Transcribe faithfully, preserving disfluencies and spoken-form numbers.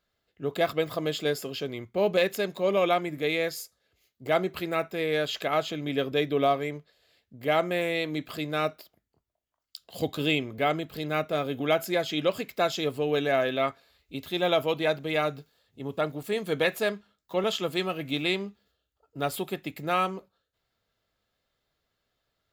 לוקח בין חמש לעשר שנים. פה בעצם כל העולם מתגייס, גם מבחינת השקעה של מיליארדי דולרים, גם מבחינת חוקרים, גם מבחינת הרגולציה שהיא לא חיכתה שיבואו אליה, אלא היא התחילה לעבוד יד ביד עם אותם גופים, ובעצם כל השלבים הרגילים נעשו כתקנם,